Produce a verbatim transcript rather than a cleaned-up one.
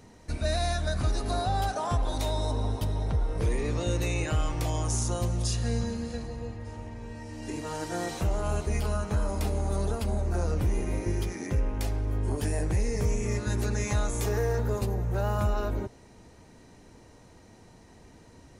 दीवाना था दीवाना हूँ रहूंगा भी, उन्हें मेरी मैं दुनिया से कहूंगा।